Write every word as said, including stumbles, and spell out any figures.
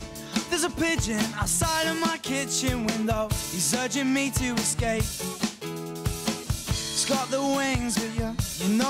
There's a pigeon outside of my kitchen window. He's urging me to escape. It's got the wings, but you, you know